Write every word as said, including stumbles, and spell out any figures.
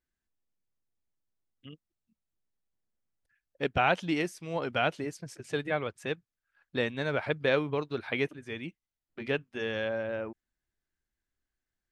ابعت لي اسمه، ابعت لي اسم السلسله دي على الواتساب، لان انا بحب قوي برضو الحاجات اللي زي دي بجد. آه،